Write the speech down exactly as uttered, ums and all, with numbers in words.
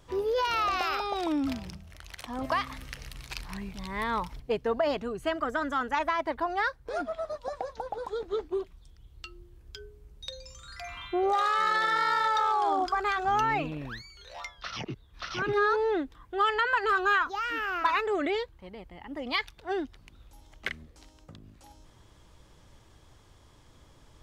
Yeah. uhm, Thơm quá. Nào, để tớ bể thử xem có giòn giòn dai dai thật không nhá. Wow, bạn Hằng ơi. ừ. Ngon không? Ngon lắm bạn Hằng ạ. Yeah. Bạn ăn thử đi. Thế để tớ ăn thử nhá. Ừ.